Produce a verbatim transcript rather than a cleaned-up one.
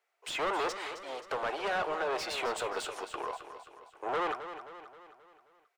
opciones y tomaría una decisión sobre su futuro. Uno del